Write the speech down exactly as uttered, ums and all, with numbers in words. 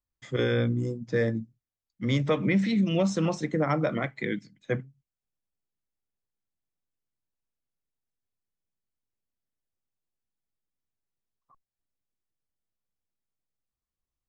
في مين تاني؟ مين طب مين في ممثل مصري كده علق معاك بتحبه؟